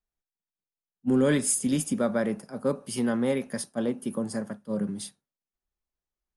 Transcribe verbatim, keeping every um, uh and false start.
Mul olid stilistipaberid, aga õppisin Ameerikas balletikonservatooriumis.